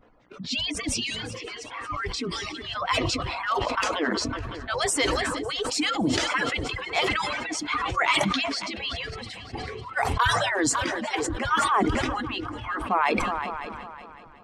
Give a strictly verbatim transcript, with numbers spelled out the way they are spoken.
Jesus used his power to heal and to help others. Now listen, listen, we too have been given enormous power and gifts to be used for others, that God would be glorified.